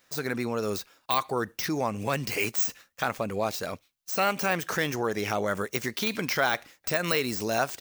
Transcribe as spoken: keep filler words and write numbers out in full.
also going to be one of those awkward two-on-one dates. Kind of fun to watch, though. Sometimes cringeworthy, however. If you're keeping track, ten ladies left.